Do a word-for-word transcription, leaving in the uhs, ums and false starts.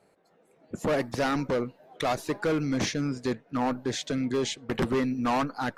For example, classical machines did not distinguish between non-active